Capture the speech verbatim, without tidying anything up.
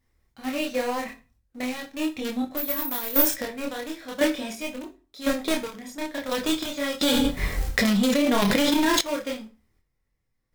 अरे यार, मैं अपनी टीमों को यह मायूस करने वाली खबर कैसे दूं कि उनके बोनस में कटौती की जाएगी। कहीं वे नौकरी ही ना छोड़ दें।